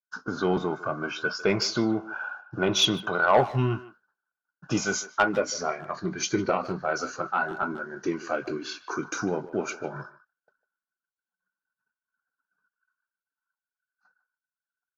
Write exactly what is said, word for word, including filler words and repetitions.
so, so vermischt ist. Denkst du, Menschen brauchen dieses Anderssein auf eine bestimmte Art und Weise von allen anderen, in dem Fall durch Kultur, Ursprung?